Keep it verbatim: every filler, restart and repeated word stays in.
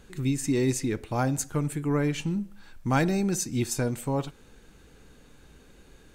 V C A C appliance configuration. My name is Yves Sandford.